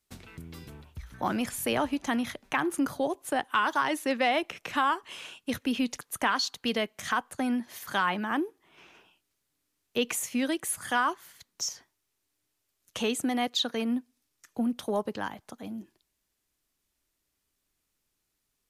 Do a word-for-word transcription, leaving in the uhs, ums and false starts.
Ich freue mich sehr. Heute hatte ich ganz einen kurzen Anreiseweg. Ich bin heute zu Gast bei der Katrin Freimann, Ex-Führungskraft, Case-Managerin und Trauerbegleiterin.